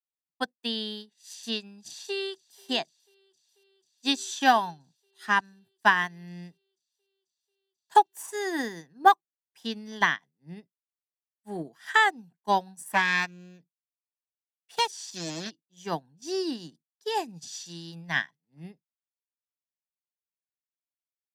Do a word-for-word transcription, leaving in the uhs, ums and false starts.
不知新思竭，日常贪飯。托此莫偏難，無限江山。撇時容易見時難。